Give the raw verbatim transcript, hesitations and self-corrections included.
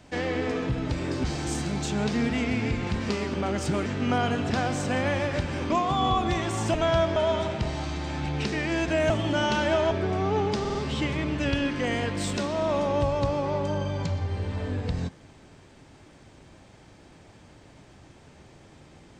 상처들이 망설임 많은 탓에 어디서나 뭐 그대였나요? 힘들겠죠.